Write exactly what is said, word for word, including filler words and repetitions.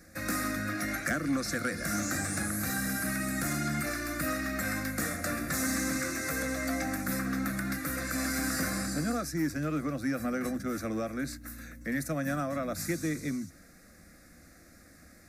Carlos Herrera. Señoras y señores, buenos días, me alegro mucho de saludarles. En esta mañana, ahora a las siete en